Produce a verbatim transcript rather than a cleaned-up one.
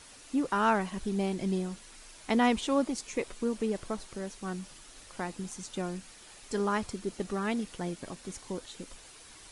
You are a happy man, Emile, and I am sure this trip will be a prosperous one," cried Missus Joe, delighted with the briny flavour of this courtship.